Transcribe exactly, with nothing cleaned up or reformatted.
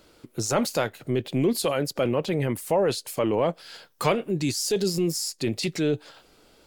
Samstag mit null zu eins bei Nottingham Forest verlor, konnten die Citizens den Titel